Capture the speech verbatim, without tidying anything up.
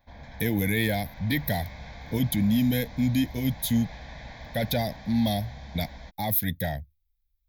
ewere ya dịka otu n'ime ndị otu kacha mma na Afrịka.